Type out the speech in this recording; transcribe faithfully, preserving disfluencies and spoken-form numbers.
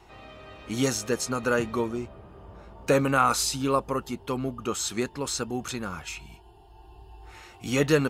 Jezdec na Draigovi, temná síla proti tomu, kdo světlo sebou přináší. Jeden